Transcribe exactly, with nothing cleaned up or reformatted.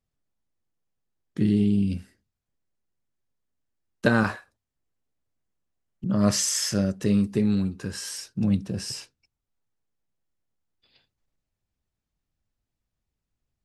Pi- Tá. Nossa, tem, tem muitas, muitas.